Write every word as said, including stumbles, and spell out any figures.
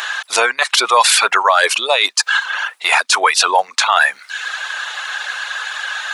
Though Nekhludoff had arrived late, he had to wait a long time.